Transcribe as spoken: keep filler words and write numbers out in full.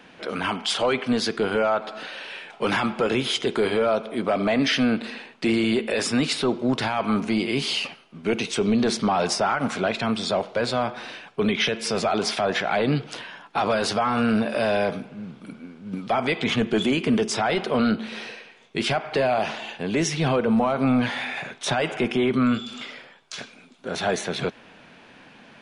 und haben Zeugnisse gehört und haben Berichte gehört über Menschen, die es nicht so gut haben wie ich, würde ich zumindest mal sagen. Vielleicht haben sie es auch besser und ich schätze das alles falsch ein. Aber es waren, äh, war wirklich eine bewegende Zeit und ich habe der Lizzie heute Morgen Zeit gegeben. Das heißt, das hört